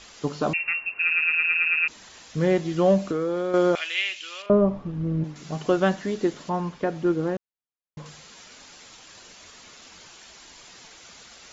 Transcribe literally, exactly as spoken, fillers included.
Donc ça. Mais disons que allez dehors entre vingt-huit et trente-quatre degrés.